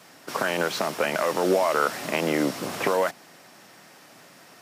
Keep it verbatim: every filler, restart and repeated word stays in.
crane or something over water and you throw a